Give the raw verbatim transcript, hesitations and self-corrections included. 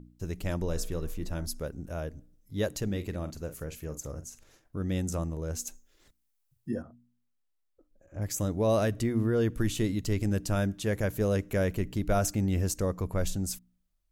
to the Campbell ice field a few times, but uh, yet to make it onto that fresh field. So it remains on the list. Yeah. Excellent. Well, I do really appreciate you taking the time, Jack. I feel like I could keep asking you historical questions